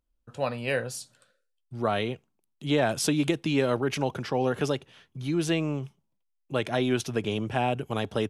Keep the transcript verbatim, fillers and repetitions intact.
for twenty years. Right. Yeah. So you get the original controller because like using, like I used the gamepad when I played